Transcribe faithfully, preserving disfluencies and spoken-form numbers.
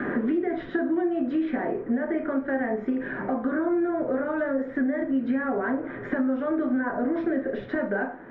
Widać szczególnie dzisiaj na tej konferencji ogromną rolę synergii działań samorządów na różnych szczeblach